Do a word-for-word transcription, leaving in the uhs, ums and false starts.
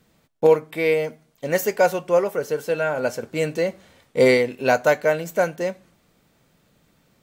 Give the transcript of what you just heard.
Porque en este caso tú al ofrecérsela a la serpiente, eh, la ataca al instante